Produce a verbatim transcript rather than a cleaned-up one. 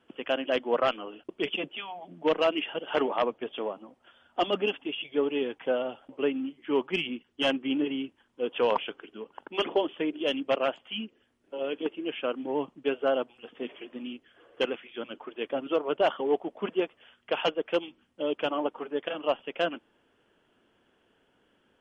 تکانی لای گۆڕانەوە یەکێتی و گۆڕانیش هەروەها بە پێچەوانەوە ئەمە گرفتێکی گەورەیە کە بڵین جۆگری یان بینەری چاواشە کردووە من خۆم سەیریانی بەڕاستی لێتی نەشارمەوە بێزارە بم لە سیرکردنی تەلەڤیزیۆنە کوردیەکان زۆر بەداخە وەکو کوردێک کە حەز دەکەم کەناڵە کوردیەکان ڕاستەکانن